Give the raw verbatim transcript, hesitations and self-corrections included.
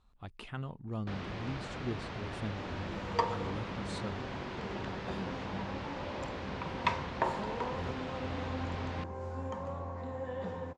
I cannot run the least risk of offending my lucky soul.